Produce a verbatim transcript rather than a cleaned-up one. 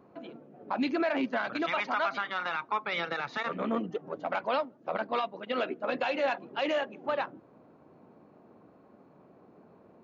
A mí que me registran, aquí no pasa nada. ¿Qué está pasando el de la COPE y el de la SER? No, no, no, pues se habrá colado, se habrá colado porque yo no lo he visto. Venga, aire de aquí, aire de aquí, fuera.